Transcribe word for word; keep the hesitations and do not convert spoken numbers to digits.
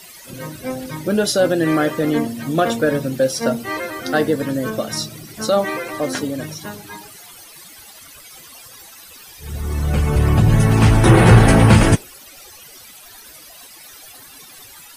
Windows seven, in my opinion, much better than Vista. I give it an A plus. So, I'll see you next time.